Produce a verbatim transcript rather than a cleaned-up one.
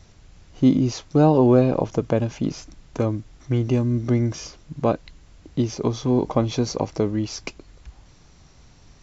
he is well aware of the benefits the medium brings but is also conscious of the risks